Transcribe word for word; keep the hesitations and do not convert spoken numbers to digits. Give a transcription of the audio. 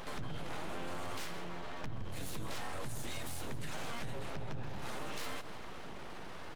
Cause you all seem so kind.